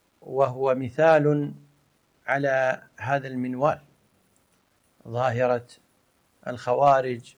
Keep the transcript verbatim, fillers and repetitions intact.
وهو مثال على هذا المنوال. ظاهرة الخوارج